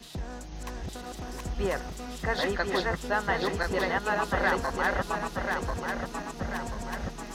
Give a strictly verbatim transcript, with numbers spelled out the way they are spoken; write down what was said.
Сбер, скажи, какой национальный герой Рамбо?